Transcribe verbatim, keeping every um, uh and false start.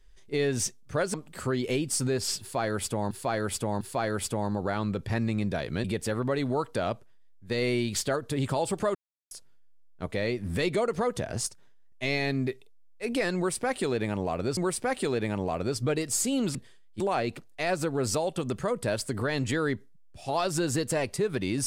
is President creates this firestorm, firestorm, firestorm around the pending indictment. He gets everybody worked up. They start to, he calls for protests. Okay, they go to protest. And again, we're speculating on a lot of this. We're speculating on a lot of this, but it seems like as a result of the protest, the grand jury pauses its activities